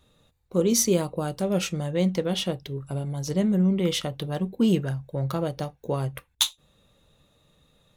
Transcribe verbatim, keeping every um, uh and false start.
Polisi yakwata abashuma b'ente bashatu abamazire emirundi eshatu barikwiba kwonka batakukwatwa.